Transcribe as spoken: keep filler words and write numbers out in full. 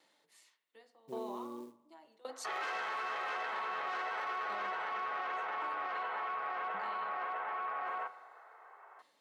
그래서 아 그냥 이런 치